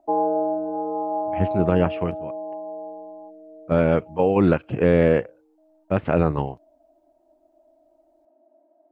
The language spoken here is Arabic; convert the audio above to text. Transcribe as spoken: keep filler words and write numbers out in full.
بحيث نضيع شوية وقت. أه بقول لك، أه بسأل أنا أهو.